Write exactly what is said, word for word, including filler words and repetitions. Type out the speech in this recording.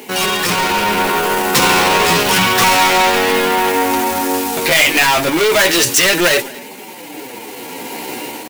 Okay, now the move I just did right